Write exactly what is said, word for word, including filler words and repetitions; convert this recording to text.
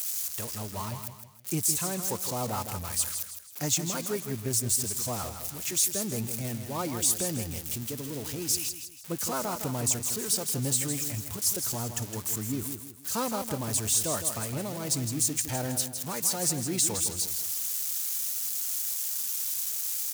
Don't know why? It's time for Cloud Optimizer. As you migrate your business to the cloud, what you're spending and why you're spending it can get a little hazy. But Cloud Optimizer clears up the mystery and puts the cloud to work for you. Cloud Optimizer starts by analyzing usage patterns, right-sizing resources,